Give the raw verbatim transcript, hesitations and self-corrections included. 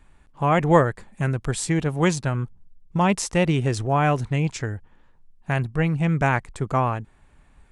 Hard work and the pursuit of wisdom might steady his wild nature and bring him back to God.